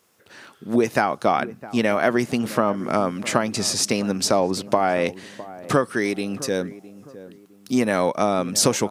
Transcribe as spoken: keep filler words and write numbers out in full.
without God. You know, everything from um, trying to sustain themselves by procreating to, you know, um, social